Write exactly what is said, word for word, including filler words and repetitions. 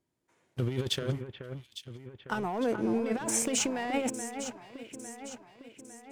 Dobrý večer. Dobrý večer. Ano, my, my vás slyšíme. Jestli...